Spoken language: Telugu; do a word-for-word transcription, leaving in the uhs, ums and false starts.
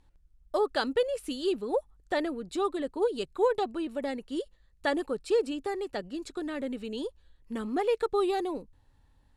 ఓ కంపెనీ సీఈవో తన ఉద్యోగులకు ఎక్కువ డబ్బు ఇవ్వడానికి తనకొచ్చే జీతాన్ని తగ్గించుకున్నాడని విని నమ్మలేకపోయాను.